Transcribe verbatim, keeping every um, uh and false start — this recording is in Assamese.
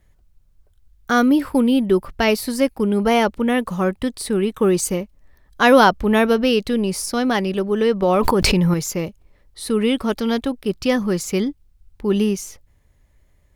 আমি শুনি দুখ পাইছো যে কোনোবাই আপোনাৰ ঘৰটোত চুৰি কৰিছে আৰু আপোনাৰ বাবে এইটো নিশ্চয় মানি ল'বলৈ বৰ কঠিন হৈছে। চুৰিৰ ঘটনাটো কেতিয়া হৈছিল? পুলিচ